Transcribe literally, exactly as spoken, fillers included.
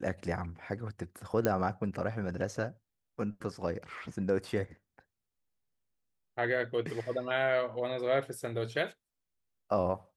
الاكل يا عم، حاجه كنت بتاخدها معاك وانت رايح المدرسه وانت صغير، سندوتشات. حاجة كنت باخدها معايا وأنا صغير في السندوتشات. اه.